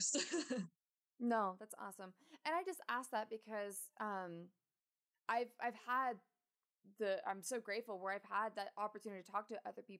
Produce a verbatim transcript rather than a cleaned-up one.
No, that's awesome. And I just asked that because um, I've I've had the I'm so grateful where I've had that opportunity to talk to other people